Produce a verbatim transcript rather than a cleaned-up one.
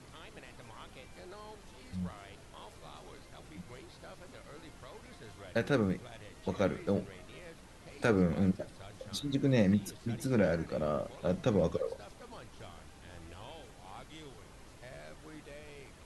I've been at the market. You know, she's right. All flowers help you bring stuff into early produce is ready. 多分わかる。多分、うん、新宿ね、みっつ、みっつぐらいあるから、あ多分わかるわ。